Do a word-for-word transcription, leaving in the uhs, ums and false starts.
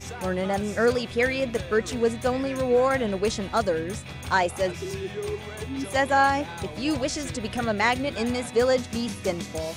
Learning at an early period that virtue was its only reward and a wish in others, I says, says I, if you wishes to become a magnet in this village, be sinful.